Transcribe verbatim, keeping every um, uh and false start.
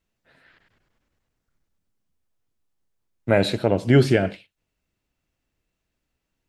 ماشي خلاص، ديوس يعني.